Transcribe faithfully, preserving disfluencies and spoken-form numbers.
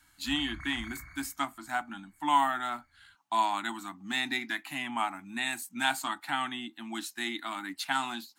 Junior thing. This this stuff is happening in Florida. Uh, there was a mandate that came out of Nass- Nassau County in which they uh, they challenged